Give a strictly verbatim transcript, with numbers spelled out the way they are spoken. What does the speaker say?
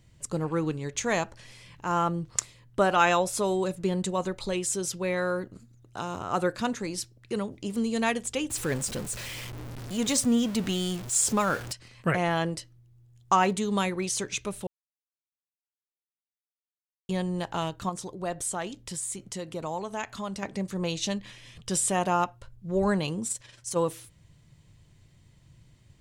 it's going to ruin your trip. Um, but I also have been to other places where uh, other countries, you know, even the United States, for instance, you just need to be smart. Right. And I do my research before in a consulate website to see, to get all of that contact information, to set up warnings. So if